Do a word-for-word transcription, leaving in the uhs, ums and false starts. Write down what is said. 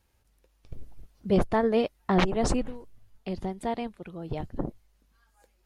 Bestalde, adierazi du ertzaintzaren furgoiak.